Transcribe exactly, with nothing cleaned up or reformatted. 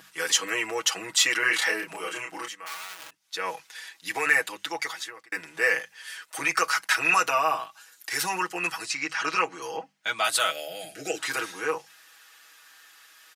야, 저는 뭐 정치를 잘 뭐 여전히 모르지만 진짜 이번에 더 뜨겁게 관심을 갖게 됐는데 보니까 각 당마다 대선 후보를 뽑는 방식이 다르더라고요. 네, 맞아요. 뭐가 어떻게 다른 거예요?